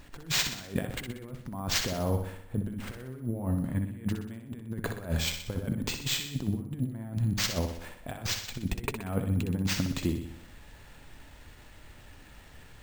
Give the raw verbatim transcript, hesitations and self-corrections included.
first night after they left Moscow had been fairly warm, and he had remained in the caleche, but Mitishi, the wounded man himself, asked to be taken out and given some tea.